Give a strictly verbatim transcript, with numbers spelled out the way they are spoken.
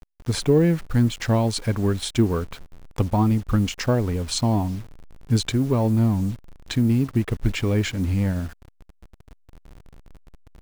The story of Prince Charles Edward Stuart, the Bonnie Prince Charlie of song, is too well known to need recapitulation here.